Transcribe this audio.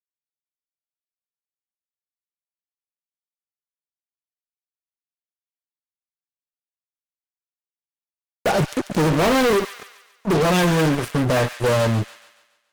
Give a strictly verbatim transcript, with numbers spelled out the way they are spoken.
The one I, the one I remember from back then